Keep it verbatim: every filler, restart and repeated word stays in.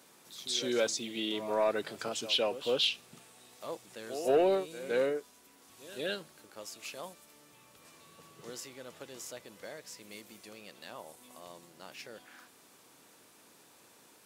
two S C V Marauder Concussive Shell push. Oh, there's or the, there, yeah, yeah, Concussive Shell. Where's he gonna put his second barracks? He may be doing it now. Um, not sure.